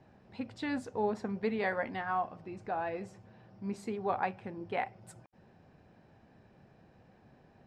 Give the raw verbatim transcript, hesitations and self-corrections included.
pictures or some video right now of these guys. Let me see what I can get.